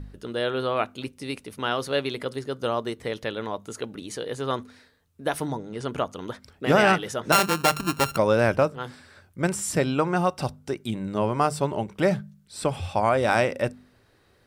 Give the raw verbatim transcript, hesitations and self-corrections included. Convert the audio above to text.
Det har vært litt viktig for meg også, jeg vil ikke at vi skal dra dit helt heller nå, at det skal bli så, jeg ser sånn, det er for mange som prater om det, mener ja, ja. jeg liksom. Nei, det, det er ikke ditt oppgave i det hele tatt. Nei. Men selv om jeg har tatt det inn over meg sånn ordentlig, så har jeg et